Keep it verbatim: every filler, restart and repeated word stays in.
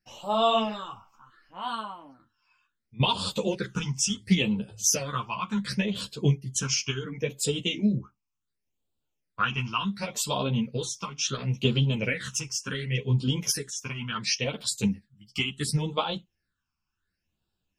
Ha, ha. Macht oder Prinzipien, Sarah Wagenknecht und die Zerstörung der C D U. Bei den Landtagswahlen in Ostdeutschland gewinnen Rechtsextreme und Linksextreme am stärksten. Wie geht es nun weiter?